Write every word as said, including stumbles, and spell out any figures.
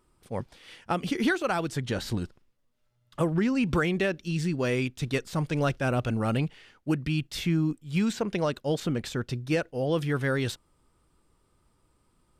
for. Um, here, here's what I would suggest, Sleuth. A really brain-dead easy way to get something like that up and running would be to use something like Ultimixer to get all of your various